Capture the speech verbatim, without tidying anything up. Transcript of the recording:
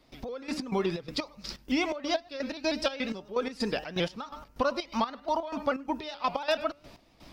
പോലീസിന് മൊഴി ലഭിച്ചു. ഈ മൊഴിയെ കേന്ദ്രീകരിച്ചായിരുന്നു പോലീസിന്റെ അന്വേഷണം. പ്രതി മനഃപൂർവ്വം പെൺകുട്ടിയെ അപായപ്പെടുത്തി